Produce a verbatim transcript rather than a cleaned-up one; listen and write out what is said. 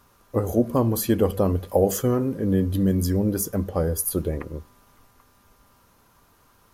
Europa muss jedoch damit aufhören, in den Dimensionen des Empires zu denken.